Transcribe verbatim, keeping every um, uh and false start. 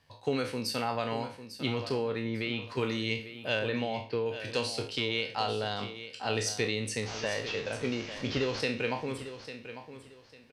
come funzionavano, come funzionavano i motori, i veicoli, eh, le moto, eh, piuttosto moto, che al, all'esperienza in sé, eccetera. Quindi mi chiedevo sempre, ma come, mi chiedevo sempre, ma come